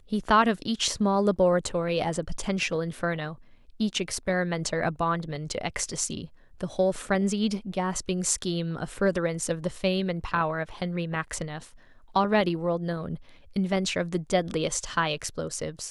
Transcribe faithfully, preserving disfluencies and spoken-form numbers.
He thought of each small laboratory as a potential inferno, each experimenter a bondman to ecstasy, the whole frenzied, gasping scheme a furtherance of the fame and power of Henry Maxineff, already world-known, inventor of the deadliest high explosives.